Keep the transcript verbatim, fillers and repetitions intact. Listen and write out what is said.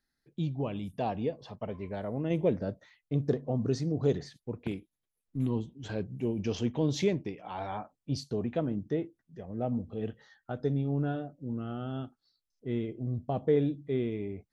igualitaria, o sea, para llegar a una igualdad entre hombres y mujeres, porque no, o sea, yo, yo soy consciente, a, históricamente, digamos, la mujer ha tenido una, una, eh, un papel eh,